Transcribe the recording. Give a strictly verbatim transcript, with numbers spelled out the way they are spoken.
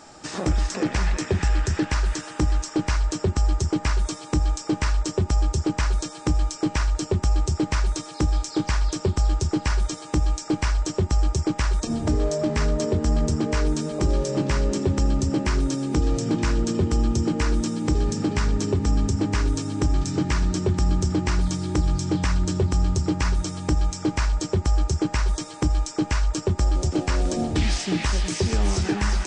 Sensazione.